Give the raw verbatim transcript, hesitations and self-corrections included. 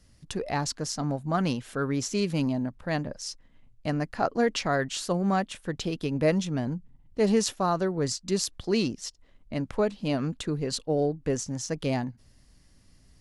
to ask a sum of money for receiving an apprentice, and the cutler charged so much for taking Benjamin that his father was displeased and put him to his old business again.